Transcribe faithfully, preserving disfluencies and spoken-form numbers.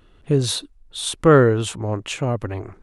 His spurs want sharpening.